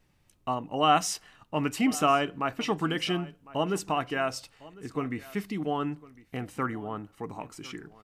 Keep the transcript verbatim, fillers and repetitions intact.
Um, alas, on the team side, my official prediction on this podcast is going to be fifty-one and thirty-one for the Hawks this year.